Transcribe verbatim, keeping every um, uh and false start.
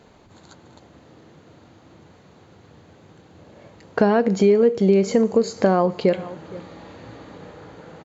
как делать лесенку сталкер